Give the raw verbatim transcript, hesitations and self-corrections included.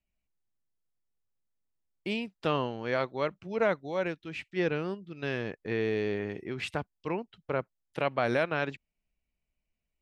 Então, é agora, por agora, eu estou esperando, né, é, eu estar pronto para trabalhar na área de